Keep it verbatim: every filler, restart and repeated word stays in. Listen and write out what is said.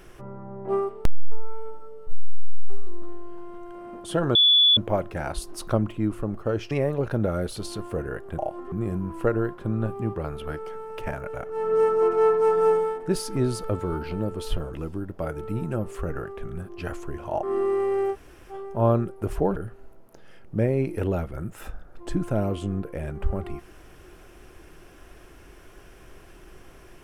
Sermon podcasts come to you from Christ the Anglican Diocese of Fredericton in Fredericton, New Brunswick, Canada. This is a version of a sermon delivered by the Dean of Fredericton, Jeffrey Hall, on the fourth of May eleventh, two thousand twenty.